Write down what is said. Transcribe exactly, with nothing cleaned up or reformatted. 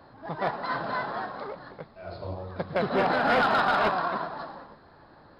Asshole.